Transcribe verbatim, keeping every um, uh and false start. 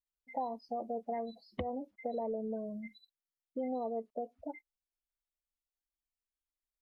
caso de traducciones del alemán, sino de textos